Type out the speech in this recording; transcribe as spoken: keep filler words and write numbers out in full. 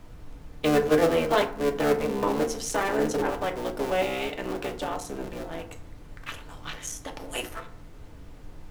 it would literally, like, there would be moments of silence, and I would, like, look away and look at Jocelyn and be like, I don't know how to step away from